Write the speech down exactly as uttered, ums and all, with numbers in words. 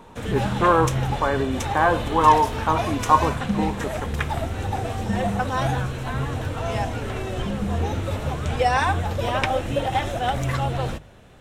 It's served by the Tazewell County Public School System. Ja? Ja, oh, die echt wel. Die